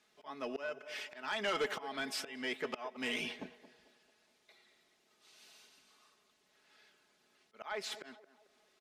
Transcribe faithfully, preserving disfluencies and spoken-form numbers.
on the web, and I know the comments they make about me. But I spent